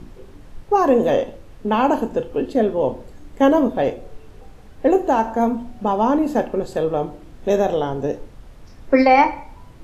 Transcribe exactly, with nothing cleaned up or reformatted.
வாருங்கள் நாடகத்திற்குள் செல்வோம். கனவுகள். எழுத்தாக்கம் பவானி சற்குண செல்வம், நெதர்லாந்து. பிள்ளை,